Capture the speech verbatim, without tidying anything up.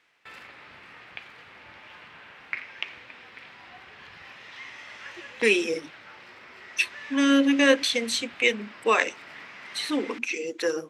对耶，那这个天气变怪，其实我觉得